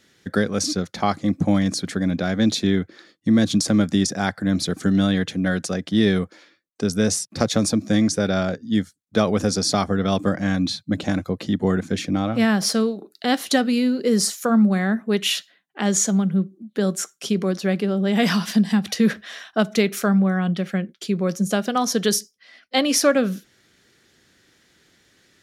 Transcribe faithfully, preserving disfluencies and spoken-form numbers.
A great list of talking points, which we're going to dive into. You mentioned some of these acronyms are familiar to nerds like you. Does this touch on some things that uh, you've dealt with as a software developer and mechanical keyboard aficionado? Yeah, so F W is firmware, which as someone who builds keyboards regularly, I often have to update firmware on different keyboards and stuff. And also just any sort of